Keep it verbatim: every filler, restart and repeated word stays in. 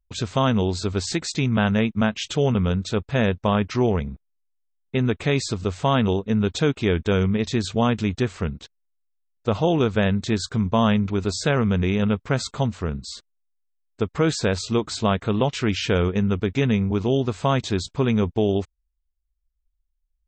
quarterfinals of a sixteen-man eight-match tournament are paired by drawing. In the case of the final in the Tokyo Dome, it is widely different. The whole event is combined with a ceremony and a press conference. The process looks like a lottery show in the beginning, with all the fighters pulling a ball